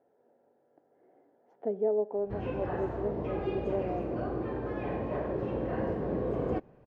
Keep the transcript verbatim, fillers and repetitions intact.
стоял около нашего двора, звонил, один два раза.